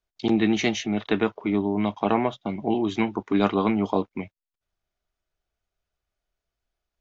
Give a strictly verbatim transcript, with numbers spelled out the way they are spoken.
Инде ничәнче мәртәбә куелуына карамастан, ул үзенең популярлыгын югалтмый.